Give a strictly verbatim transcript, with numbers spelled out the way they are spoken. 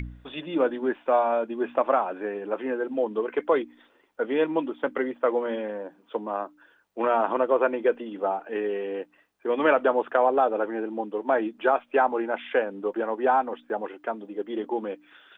positiva di questa, di questa frase, la fine del mondo, perché poi la fine del mondo è sempre vista come insomma una, una cosa negativa e secondo me l'abbiamo scavallata la fine del mondo, ormai già stiamo rinascendo piano piano, stiamo cercando di capire come